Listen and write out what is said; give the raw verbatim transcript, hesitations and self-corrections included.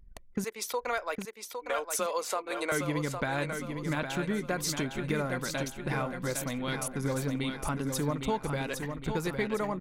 Because if he's talking about like, if he's talking about like, or something, you know, giving a bad match review, that's stupid. Get over it. That's how wrestling works. There's always going to be pundits who want to talk about it. Because if people don't want